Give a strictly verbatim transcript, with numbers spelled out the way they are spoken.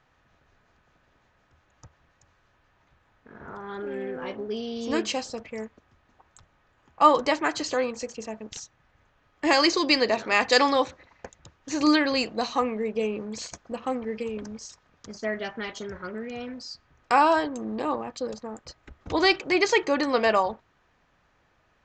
Um, mm. I believe... There's no chests up here. Oh, deathmatch is starting in sixty seconds. At least we'll be in the deathmatch. I don't know if... This is literally the Hunger Games. The Hunger Games. Is there a deathmatch in the Hunger Games? Uh, no, actually there's not. Well, they, they just, like, go to the middle.